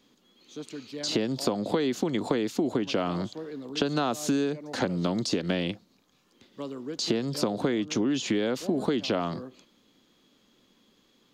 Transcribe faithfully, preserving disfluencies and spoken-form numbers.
前总会妇女会副会长珍纳斯·肯农姐妹，前总会主日学副会长